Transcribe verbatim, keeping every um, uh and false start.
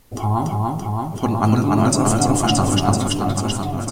von anderen als als verstanden verstanden verstanden verstanden